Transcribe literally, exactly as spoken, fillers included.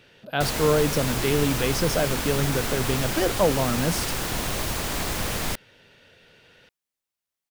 asteroids on a daily basis. I have a feeling that they're being a bit alarmist.